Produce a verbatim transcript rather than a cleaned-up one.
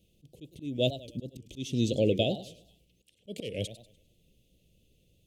quickly what, what depletion is all about? Okay. I